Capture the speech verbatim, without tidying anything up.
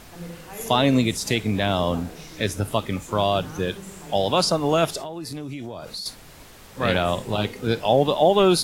finally gets taken down as the fucking fraud that all of us on the left always knew he was. Right. You know, like all the all those